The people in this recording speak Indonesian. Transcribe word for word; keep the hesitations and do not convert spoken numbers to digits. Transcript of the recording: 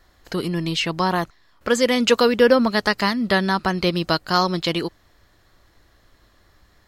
waktu Indonesia Barat. Presiden Joko Widodo mengatakan dana pandemi bakal menjadi